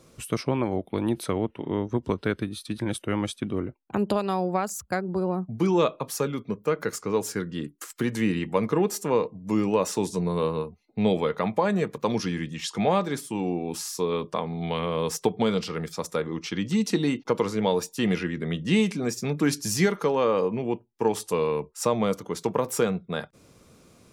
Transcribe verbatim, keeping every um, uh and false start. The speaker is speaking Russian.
опустошенного уклониться от выплаты этой действительной стоимости доли. Антон, а у вас как было? Было абсолютно так, как сказал Сергей. В преддверии банкротства была создана новая компания по тому же юридическому адресу с, там, с топ-менеджерами в составе учредителей, которая занималась теми же видами деятельности. Ну, то есть, зеркало, ну, вот просто самое такое стопроцентное.